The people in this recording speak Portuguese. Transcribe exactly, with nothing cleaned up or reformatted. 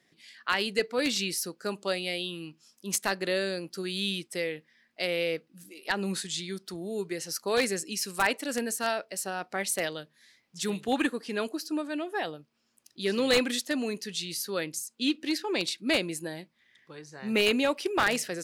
Aí, depois disso, campanha em Instagram, Twitter, é, anúncio de YouTube, essas coisas, isso vai trazendo essa, essa parcela de um público que não costuma ver novela. E eu não lembro de ter muito disso antes. E, principalmente, memes, né? Pois é. Meme é o que mais faz